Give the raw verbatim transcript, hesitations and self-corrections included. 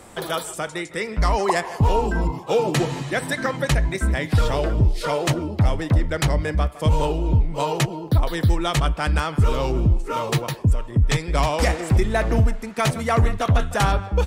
Just so the thing go, yeah. Oh, oh, yes, they come to take this night show, show. How we keep them coming back for more, more. How we full of button and flow, flow. So the thing go, yeah. Still I do we think cause we are in top of top.